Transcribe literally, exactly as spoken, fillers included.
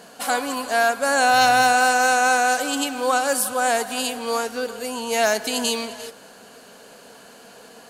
من آبائهم وأزواجهم وذرياتهم